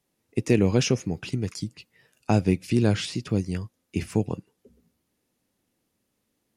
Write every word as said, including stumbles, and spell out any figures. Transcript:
était le réchauffement climatique avec village citoyen et forum.